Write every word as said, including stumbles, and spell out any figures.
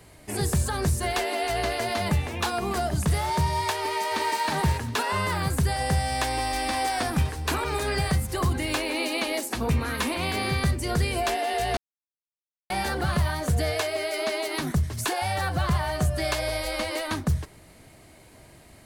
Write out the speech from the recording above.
The sunset.